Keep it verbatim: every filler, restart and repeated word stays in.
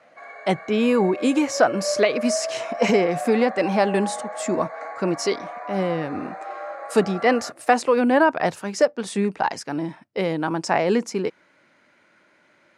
at det jo ikke sådan slavisk øh, følger den her lønstrukturkomité. Øh, fordi den fastslog jo netop, at for eksempel sygeplejerskerne, øh, når man tager alle til